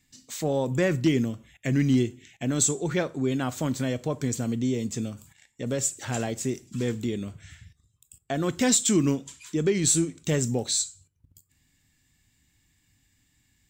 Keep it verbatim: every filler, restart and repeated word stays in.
for birthday no enu nie eno so ohwe we na font na your poppins na me dey enti no your best highlight it birthday no eno test two no you be use test box